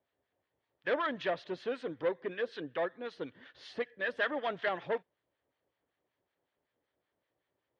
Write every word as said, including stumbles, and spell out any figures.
There were injustices and brokenness and darkness and sickness. Everyone found hope